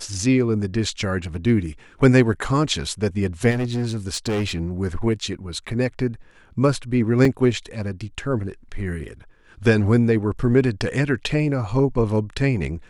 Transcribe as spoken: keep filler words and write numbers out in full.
zeal in the discharge of a duty, when they were conscious that the advantages of the station with which it was connected must be relinquished at a determinate period, than when they were permitted to entertain a hope of obtaining